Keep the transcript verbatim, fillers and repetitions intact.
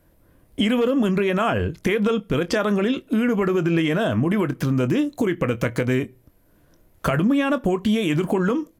இருவரும் இன்றைய நாள் தேர்தல் பிரச்சாரங்களில் ஈடுபடுவதில்லை என முடிவெடுத்திருந்தது குறிப்பிடத்தக்கது. கடுமையான போட்டியை எதிர்கொள்ளும்